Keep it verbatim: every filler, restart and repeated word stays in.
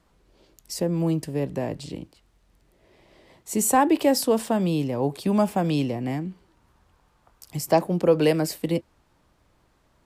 Isso é muito verdade, gente. Se sabe que a sua família, ou que uma família, né, está com problemas